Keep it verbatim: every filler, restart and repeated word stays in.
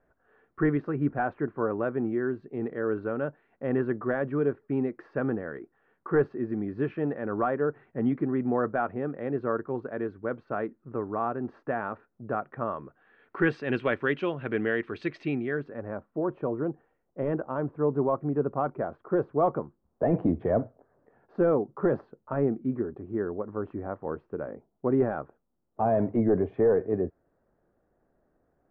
Previously, he pastored for eleven years in Arizona and is a graduate of Phoenix Seminary. Chris is a musician and a writer, and you can read more about him and his articles at his website, the rod and staff dot com. Chris and his wife Rachel have been married for sixteen years and have four children, and I'm thrilled to welcome you to the podcast. Chris, welcome. Thank you, Jim. So, Chris, I am eager to hear what verse you have for us today. What do you have? I am eager to share it. It is